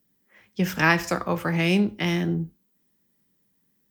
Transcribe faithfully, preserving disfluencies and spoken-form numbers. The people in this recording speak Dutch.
Je wrijft er overheen en